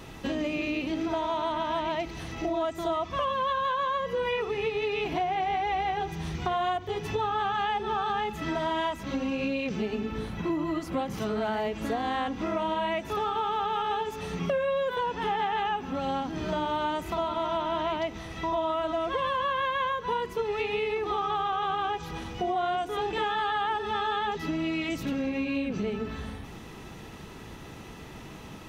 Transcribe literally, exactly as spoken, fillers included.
Light, what so proudly we hailed at the twilight's last gleaming, whose broad stripes and bright stars through the perilous fight o'er the ramparts we watched, was so gallantly streaming.